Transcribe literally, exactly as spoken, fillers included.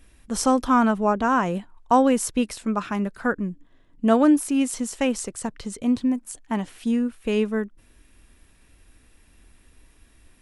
The Sultan of Wadai always speaks from behind a curtain. No one sees his face except his intimates and a few favored